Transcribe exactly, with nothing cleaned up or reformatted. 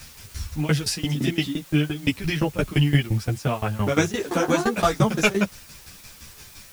Moi, je sais imiter, mais, mais que des gens pas connus, donc ça ne sert à rien. Bah vas-y, vas-y par exemple, essaye.